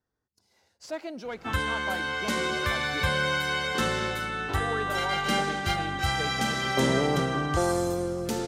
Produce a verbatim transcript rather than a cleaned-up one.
Second, joy comes not by gaining, but by giving. I worry that a lot of people make the same mistake.